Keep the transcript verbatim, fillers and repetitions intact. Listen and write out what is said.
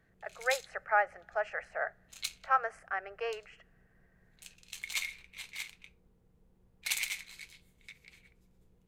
A great surprise and pleasure, sir. Thomas, I'm engaged.